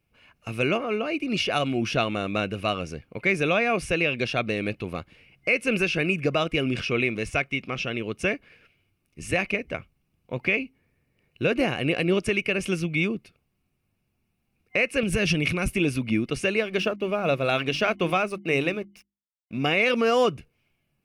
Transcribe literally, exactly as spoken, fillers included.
אבל לא, לא הייתי נשאר מאושר מה, מהדבר הזה, אוקיי? זה לא היה עושה לי הרגשה באמת טובה. עצם זה שאני התגברתי על מכשולים והשגתי את מה שאני רוצה, זה הקטע, אוקיי? לא יודע, אני, אני רוצה להיכנס לזוגיות. עצם זה שנכנסתי לזוגיות עושה לי הרגשה טובה, אבל ההרגשה הטובה הזאת נעלמת מהר מאוד.